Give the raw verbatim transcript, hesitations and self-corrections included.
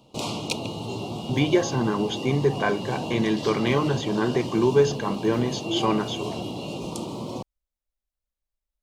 Villa San Agustín de Talca en el Torneo Nacional de Clubes Campeones Zona Sur.